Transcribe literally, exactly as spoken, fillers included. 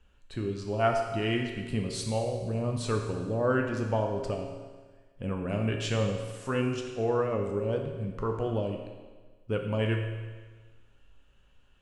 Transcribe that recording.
To his last gaze became a small round circle, large as a bottle top, and around it shone a fringed aura of red and purple light that might have